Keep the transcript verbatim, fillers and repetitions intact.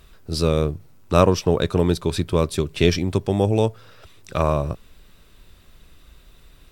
s náročnou ekonomickou situáciou tiež im to pomohlo a